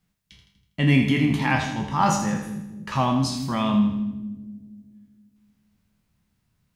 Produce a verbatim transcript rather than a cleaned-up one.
And then getting cash flow positive comes from